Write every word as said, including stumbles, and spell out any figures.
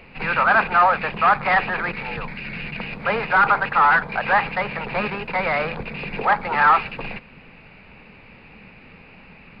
You to let us know if this broadcast is reaching you. Please drop us a card, address station K D K A, Westinghouse,